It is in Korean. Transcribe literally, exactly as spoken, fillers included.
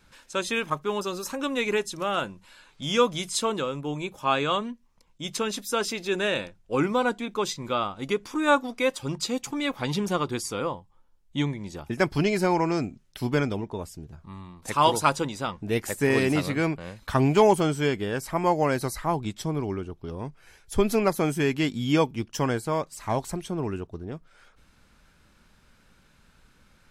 사실 박병호 선수 상금 얘기를 했지만 이억 이천 연봉이 과연 이천십사 시즌에 얼마나 뛸 것인가, 이게 프로야구계 전체 초미의 관심사가 됐어요. 이용균 기자. 일단 분위기상으로는 두 배는 넘을 것 같습니다. 음, 사억 사천 이상. 넥센이 지금 네. 강정호 선수에게 삼억 원에서 사억 이천으로 올려줬고요. 손승락 선수에게 이억 육천에서 사억 삼천으로 올려줬거든요.